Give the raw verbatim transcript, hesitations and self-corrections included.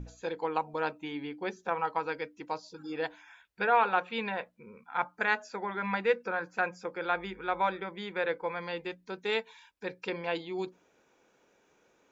essere collaborativi, questa è una cosa che ti posso dire, però alla fine mh, apprezzo quello che mi hai detto, nel senso che la, vi- la voglio vivere come mi hai detto te, perché mi aiuta